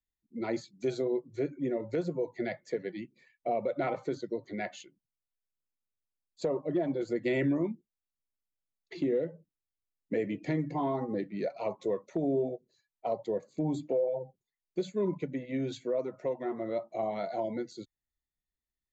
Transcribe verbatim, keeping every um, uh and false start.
nice visual, you know, visible connectivity, uh, but not a physical connection. So again, there's the game room here, maybe ping pong, maybe an outdoor pool, outdoor foosball. This room could be used for other program uh, elements.